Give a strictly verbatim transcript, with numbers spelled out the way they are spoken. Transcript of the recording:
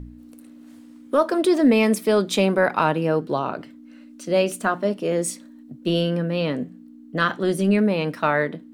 Welcome to the Mansfield Chamber audio blog. Today's topic is being a man, not losing your man card,